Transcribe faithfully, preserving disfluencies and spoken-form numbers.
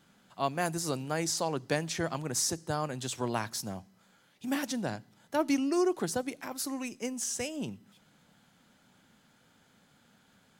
Oh man, this is a nice solid bench here. I'm going to sit down and just relax now. Imagine that. That would be ludicrous. That would be absolutely insane.